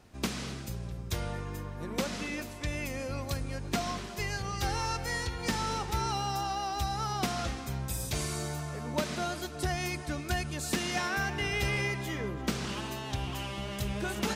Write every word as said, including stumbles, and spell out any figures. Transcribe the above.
And what do you feel when you don't feel love in your heart? And what does it take to make you see I need you? 'Cause